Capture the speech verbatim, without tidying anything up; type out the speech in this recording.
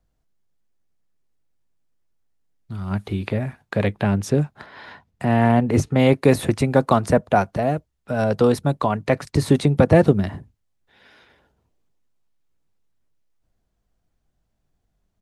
हाँ ठीक है, करेक्ट आंसर। एंड इसमें एक स्विचिंग का कॉन्सेप्ट आता है, अ, तो इसमें कॉन्टेक्स्ट स्विचिंग पता है तुम्हें?